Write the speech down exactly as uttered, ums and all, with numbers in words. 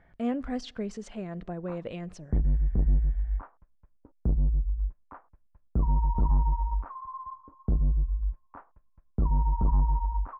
Anne pressed Grace's hand by way of answer.